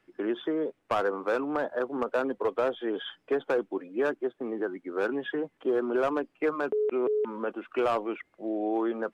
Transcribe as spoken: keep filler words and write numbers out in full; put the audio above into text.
κρίση, παρεμβαίνουμε, έχουμε κάνει προτάσεις και στα Υπουργεία και στην ίδια την κυβέρνηση και μιλάμε και με, με τους κλάδους που είναι